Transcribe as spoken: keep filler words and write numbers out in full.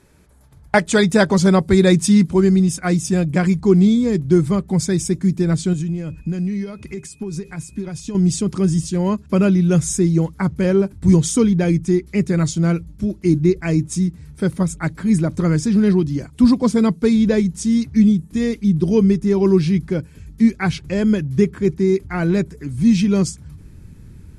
Actualité à concernant le pays d'Haïti, Premier ministre haïtien Gary Conille devant Conseil Sécurité Nations Unies dans New York exposé aspiration mission transition pendant les lancé un appel pour une solidarité internationale pour aider Haïti faire face à la crise la traversée journée aujourd'hui. Toujours concernant le pays d'Haïti, unité hydrométéorologique U H M décrété alerte vigilance